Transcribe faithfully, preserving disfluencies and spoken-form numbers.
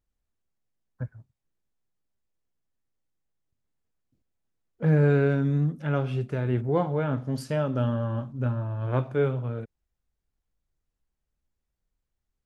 D'accord. Euh, alors j'étais allé voir ouais, un concert d'un d'un rappeur euh,